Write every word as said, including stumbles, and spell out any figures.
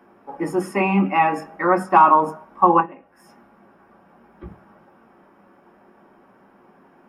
is the same as Aristotle's Poetics.